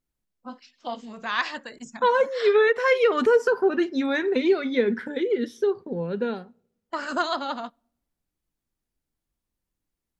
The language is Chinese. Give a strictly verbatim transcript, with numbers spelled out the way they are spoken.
好复杂呀、等一下，他以为他有，他是活的；以为没有，也可以是活的。